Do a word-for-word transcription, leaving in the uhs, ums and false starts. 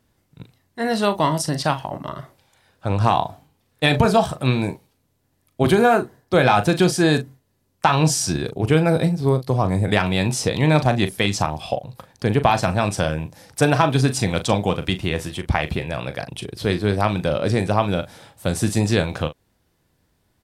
嗯，那那时候广告成效好吗？很好，也不能说嗯，我觉得对啦，这就是当时我觉得那个哎，说多少年前，两年前，因为那个团体非常红，对，你就把它想象成真的，他们就是请了中国的 B T S 去拍片那样的感觉，所以就是他们的，而且你知道他们的粉丝经纪人可。